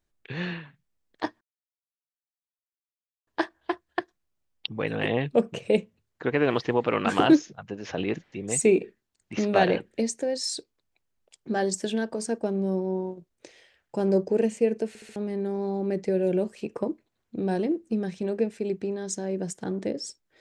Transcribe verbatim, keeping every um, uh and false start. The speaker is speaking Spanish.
Bueno, eh. Ok, Creo que tenemos tiempo para una más antes de salir. Dime, sí. dispara. Vale, esto es, vale, esto es una cosa cuando, cuando ocurre cierto fenómeno meteorológico, ¿vale? Imagino que en Filipinas hay bastantes.